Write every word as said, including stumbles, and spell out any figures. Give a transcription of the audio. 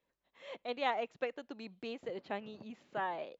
and they are expected to be based at the Changi East side